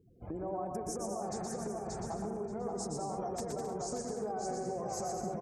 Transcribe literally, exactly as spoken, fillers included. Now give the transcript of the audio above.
You know, I did so much. I'm really nervous about that. I can't really think of that anymore.